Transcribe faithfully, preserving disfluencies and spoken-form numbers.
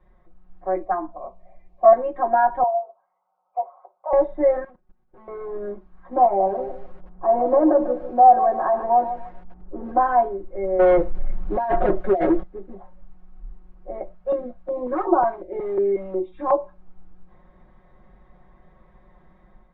for example. For me, tomato, especially um, smell. I remember the smell when I was in my uh, marketplace. Because, uh, in in normal uh, shop,